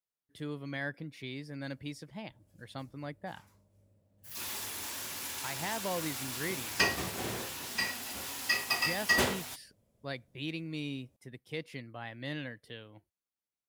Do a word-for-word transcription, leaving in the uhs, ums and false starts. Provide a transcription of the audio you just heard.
two of American cheese, and then a piece of ham or something like that. I have all these ingredients. Jess keeps like beating me to the kitchen by a minute or two